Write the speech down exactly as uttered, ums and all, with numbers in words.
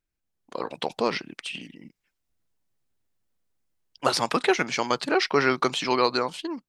Bah, j'entends pas, j'ai des petits. Bah, c'est un podcast, je me suis en matelas, quoi, je- comme si je regardais un film.